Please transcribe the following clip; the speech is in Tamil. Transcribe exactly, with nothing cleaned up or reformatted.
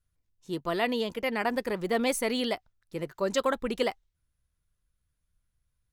இப்பல்லாம் நீ என்கிட்ட நடந்துக்கிற விதமே சரியில்ல, எனக்கு கொஞ்சம் கூட பிடிக்கல.